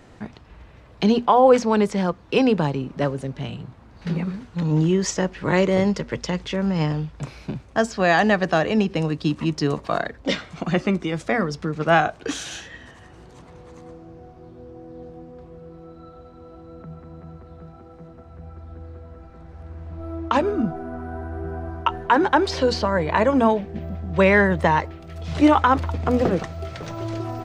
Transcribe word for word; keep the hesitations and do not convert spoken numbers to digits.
And he always wanted to help anybody that was in pain. Yeah. And you stepped right in to protect your man. I swear, I never thought anything would keep you two apart. Well, I think the affair was proof of that. I'm... I'm, I'm so sorry. I don't know where that... You know, I'm, I'm gonna...